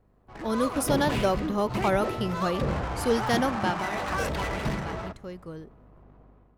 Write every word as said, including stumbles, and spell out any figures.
অনুশোচনাত দগ্ধ খৰগসিংহই চুলতানক বাবাৰ আস্থাখনত বান্ধি থৈ গল